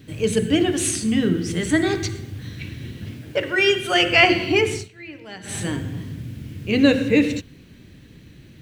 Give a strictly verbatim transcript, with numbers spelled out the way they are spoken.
is a bit of a snooze, isn't it? It reads like a history lesson. In the fifties,